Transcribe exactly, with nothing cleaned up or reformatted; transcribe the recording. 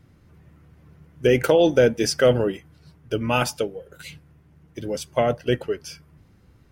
They called that discovery the "masterwork": it was part liquid.